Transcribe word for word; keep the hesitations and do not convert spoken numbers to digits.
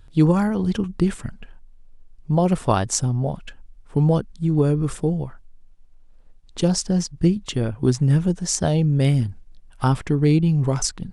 You are a little different, modified somewhat from what you were before. Just as Beecher was never the same man after reading Ruskin.